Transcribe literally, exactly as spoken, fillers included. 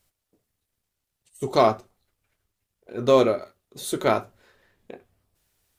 Sukat. Doğru. Sukat.